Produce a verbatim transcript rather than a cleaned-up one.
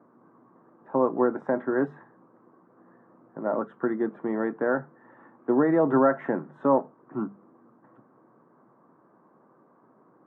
tell it where the center is, and that looks pretty good to me right there. The radial direction. So